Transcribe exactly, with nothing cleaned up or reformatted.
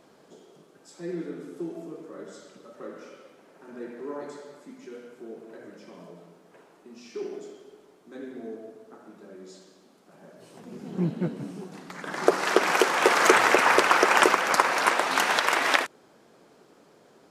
a tailored and thoughtful approach, approach and a bright future for every child. In short, many more happy days ahead.